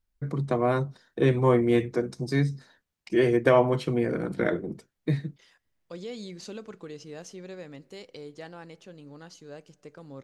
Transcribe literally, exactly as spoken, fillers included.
porque estaba en movimiento, entonces eh, daba mucho miedo realmente. Oye, y solo por curiosidad, sí brevemente, eh, ya no han hecho ninguna ciudad que esté como